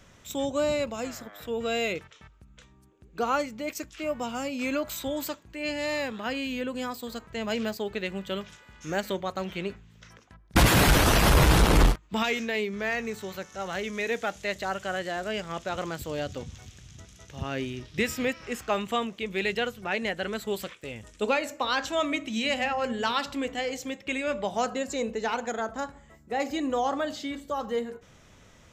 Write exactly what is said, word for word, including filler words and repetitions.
सो गए भाई, सब सो गए। गाइस देख सकते हो भाई, ये लोग सो सकते हैं भाई, ये लोग यहाँ सो सकते हैं भाई। मैं सो के देखूँ, चलो मैं सो पाता हूँ कि नहीं। भाई नहीं, मैं नहीं सो सकता भाई, मेरे पे अत्याचार करा जाएगा यहाँ पे अगर मैं सोया तो। भाई दिस मिथ इज कंफर्म कि विलेजर्स भाई नेदर में सो सकते हैं। तो गाइस पांचवा मिथ ये है और लास्ट मिथ है। इस मिथ के लिए मैं बहुत देर से इंतजार कर रहा था। गाइस ये नॉर्मल शीप्स तो आप देख